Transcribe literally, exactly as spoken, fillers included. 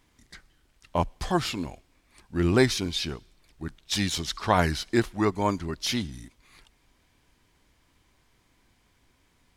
a personal relationship with Jesus Christ if we're going to achieve